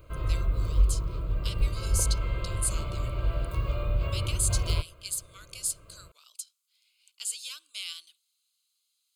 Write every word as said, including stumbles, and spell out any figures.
their worlds. I'm your host, Dawn Southern. My guest today is Marcus Kurwald. As a young man,